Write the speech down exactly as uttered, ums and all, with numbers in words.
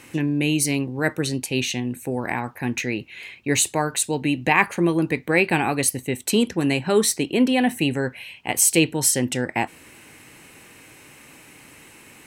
an amazing representation for our country. Your Sparks will be back from Olympic break on August the fifteenth when they host the Indiana Fever at Staples Center at